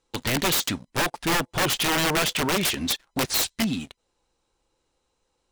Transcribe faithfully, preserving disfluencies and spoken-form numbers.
dentist to bulk fill posterior restorations with speed.